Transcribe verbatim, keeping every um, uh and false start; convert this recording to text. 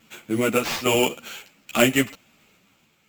wenn man das so eingibt.